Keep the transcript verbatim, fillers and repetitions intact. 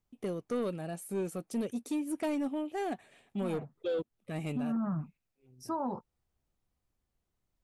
って音を鳴らす、そっちの息遣いの方が、もうよっぽど大変だ。うんうん、そう。